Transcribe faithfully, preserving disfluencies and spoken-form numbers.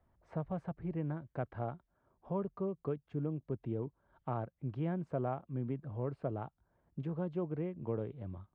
ᱥᱟᱯᱷᱟᱥᱟᱯᱷᱤ ᱨᱮᱱᱟᱜ ᱠᱟᱛᱷᱟ ᱦᱚᱲ ᱠᱚ ᱠᱟᱹᱪ ᱪᱩᱞᱩᱝ ᱯᱟᱹᱛᱭᱟᱹᱣ ᱟᱨ ᱜᱮᱭᱟᱱ ᱥᱟᱞᱟᱜ ᱢᱤᱢᱤᱫ ᱦᱚᱲ ᱥᱟᱞᱟᱜ ᱡᱳᱜᱟᱡᱳᱜ ᱨᱮ ᱜᱚᱲᱚᱭ ᱮᱢᱟ ᱾